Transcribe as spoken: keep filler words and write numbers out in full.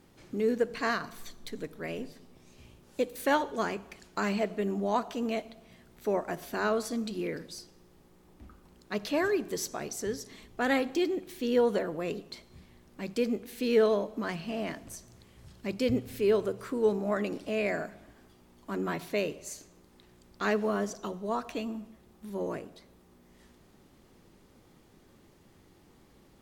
knew the path to the grave. It felt like I had been walking it for a thousand years. I carried the spices, but I didn't feel their weight. I didn't feel my hands. I didn't feel the cool morning air on my face. I was a walking void.